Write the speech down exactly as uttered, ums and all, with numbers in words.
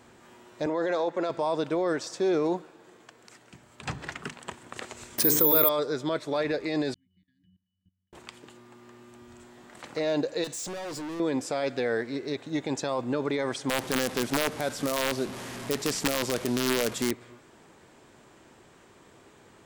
And we're going to open up all the doors too, just to let all, as much light in as we can. And it smells new inside there. You, it, you can tell nobody ever smoked in it. There's no pet smells. It, it just smells like a new uh, Jeep.